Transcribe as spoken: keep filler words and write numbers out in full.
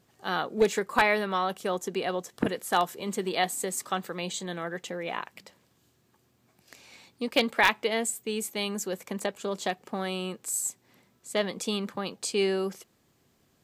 uh, which require the molecule to be able to put itself into the S-cis conformation in order to react. You can practice these things with conceptual checkpoints seventeen point two